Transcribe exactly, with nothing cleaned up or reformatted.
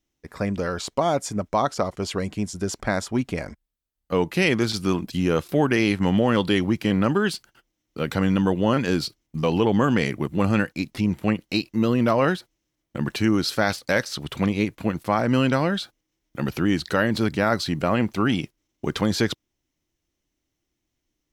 They claimed their spots in the box office rankings this past weekend. Okay, this is the, the uh, four-day Memorial Day weekend numbers. Uh, coming in number one is The Little Mermaid with one hundred eighteen point eight million dollars. Number two is Fast X with twenty-eight point five million dollars. Number three is Guardians of the Galaxy Volume three with twenty-six